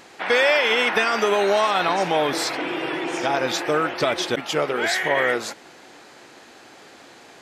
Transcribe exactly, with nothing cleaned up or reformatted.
B down to the one, almost got his third touchdown. Each other as far as